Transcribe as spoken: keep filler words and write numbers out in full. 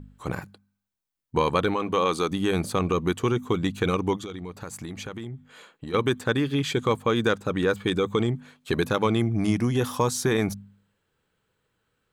کند. باورمان به آزادی انسان را به طور کلی کنار بگذاریم و تسلیم شویم یا به طریقی شکاف‌هایی در طبیعت پیدا کنیم که بتوانیم نیروی خاص انسان